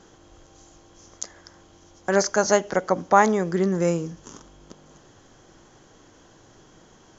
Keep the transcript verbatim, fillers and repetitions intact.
рассказать про компанию greenway